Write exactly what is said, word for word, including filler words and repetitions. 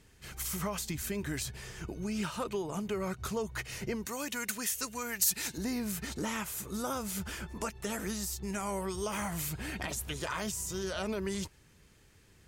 Frosty fingers, we huddle under our cloak, embroidered with the words, live, laugh, love, but there is no love, as the icy enemy